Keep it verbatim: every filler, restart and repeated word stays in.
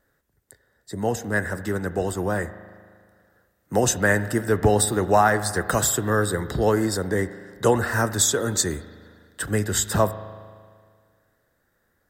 See, most men have given their balls away. Most men give their balls to their wives, their customers, their employees, and they don't have the certainty to make those tough